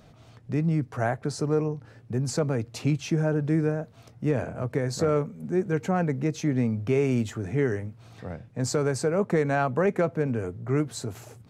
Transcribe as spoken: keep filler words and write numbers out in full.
Didn't you practice a little? Didn't somebody teach you how to do that? Yeah, okay, so right. they're trying to get you to engage with hearing. Right. And so they said, okay, now break up into groups of